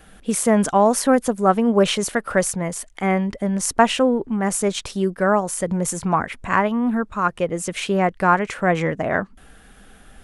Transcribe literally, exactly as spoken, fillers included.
He sends all sorts of loving wishes for Christmas, and, and a special message to you girls, said Missus March, patting her pocket as if she had got a treasure there.